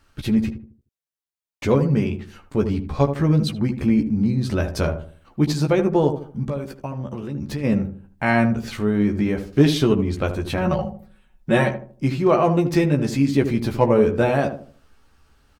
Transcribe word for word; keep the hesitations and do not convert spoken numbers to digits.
opportunity. Join me for the Podfluence Weekly newsletter, which is available both on LinkedIn and through the official newsletter channel. Now, if you are on LinkedIn and it's easier for you to follow there,